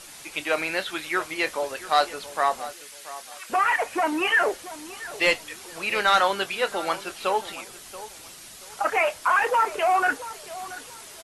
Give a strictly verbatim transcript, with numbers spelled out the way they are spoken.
you can do. I mean, this was your vehicle that caused this problem. Bought it from you. That we do not own the vehicle once it's sold to you. Okay, I want the owner